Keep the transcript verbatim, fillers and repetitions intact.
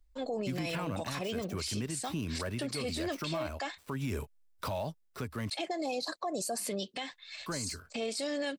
항공이나 이런 거 가리는 곳이 있어? 좀 제주는 피할까? For you. Call, click Granger. 최근에 사건이 있었으니까 제주는